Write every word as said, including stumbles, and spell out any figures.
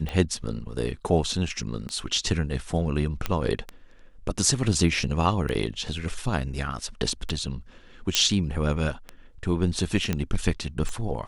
and headsmen were the coarse instruments which tyranny formerly employed, but the civilization of our age has refined the arts of despotism, which seemed, however, to have been sufficiently perfected before.